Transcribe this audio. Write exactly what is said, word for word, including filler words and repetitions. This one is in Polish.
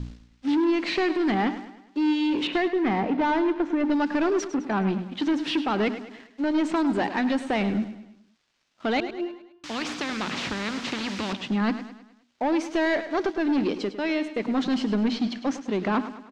Brzmi jak chardonnay i chardonnay idealnie pasuje do makaronu z kurkami. I czy to jest przypadek? No nie sądzę, I'm just saying. Kolejny oyster mushroom, czyli boczniak. Oyster, no to pewnie wiecie, to jest, jak można się domyślić, ostryga.